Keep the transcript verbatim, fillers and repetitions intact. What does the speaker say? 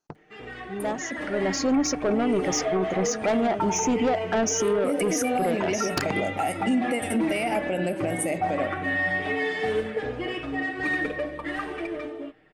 Las relaciones económicas entre España y Siria han sido discretas. Intenté aprender francés, pero